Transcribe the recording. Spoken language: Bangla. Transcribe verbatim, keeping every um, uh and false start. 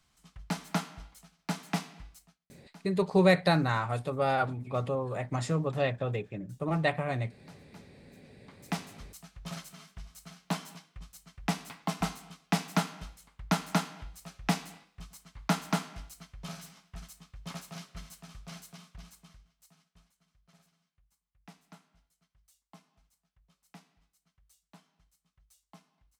কিন্তু খুব একটা না। হয়তোবা গত এক মাসেও বোধহয় একটাও দেখিনি। তোমার দেখা হয় নাকি?